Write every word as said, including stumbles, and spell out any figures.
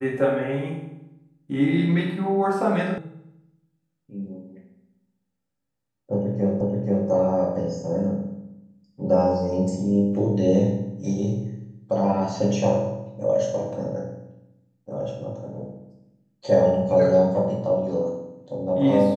E também, e meio que o orçamento. E tanto que eu, tanto que eu tava pensando da gente poder ir pra Santiago. Eu acho bacana. Eu acho bacana. Que é, no caso, é a capital de lá. Então dá pra, Isso.